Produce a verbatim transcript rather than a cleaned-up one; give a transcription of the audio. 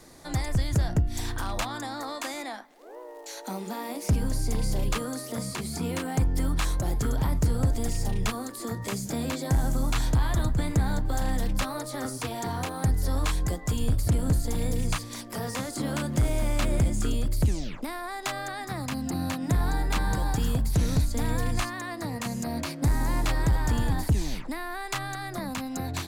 Messes up, I wanna open up. All my excuses are useless, you see right through. Why do I do this? I'm new to this deja vu. I'd open up, but I don't trust, yeah, I want to. Got the excuses, cause the truth is the excuse. Nah, nah, nah, nah, nah, nah, nah. Got the excuses. Nah, nah, nah, nah, nah, nah, nah. Got the excuse. Nah, nah, nah, nah, nah,